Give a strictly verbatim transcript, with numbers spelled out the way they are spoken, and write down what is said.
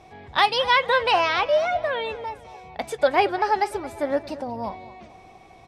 ありがとね、ありがとうみんな。ちょっとライブの話もするけど、